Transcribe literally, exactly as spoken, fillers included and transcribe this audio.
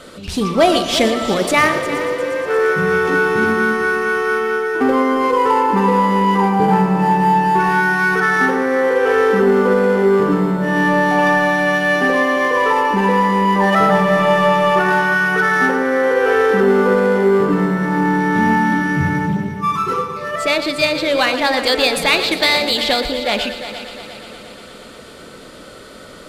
品味生活家。现在时间是晚上的九点三十分，你收听的是